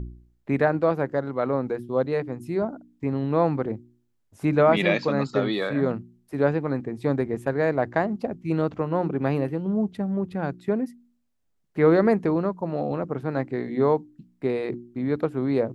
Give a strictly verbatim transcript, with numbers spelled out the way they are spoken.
tirando a sacar el balón de su área defensiva, tiene un nombre. Si lo Mira, hacen eso con la no sabía, ¿eh? intención, si lo hacen con la intención de que salga de la cancha, tiene otro nombre. Imagínate, son muchas, muchas acciones que obviamente uno como una persona que vivió, que vivió toda su vida